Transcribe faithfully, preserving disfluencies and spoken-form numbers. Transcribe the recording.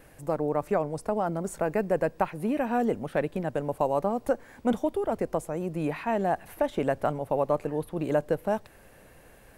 مصدر رفيع المستوى أن مصر جددت تحذيرها للمشاركين بالمفاوضات من خطورة التصعيد حال فشلت المفاوضات للوصول إلى اتفاق